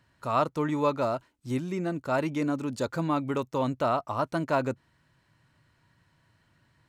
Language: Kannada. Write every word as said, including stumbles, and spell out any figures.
ಕಾರ್ ತೊಳ್ಯುವಾಗ ಎಲ್ಲಿ ನನ್ ಕಾರಿಗೇನಾದ್ರೂ ಜಖಂ ಆಗ್ಬಿಡತ್ತೋ ಅಂತ ಆತಂಕ ಆಗತ್ತೆ.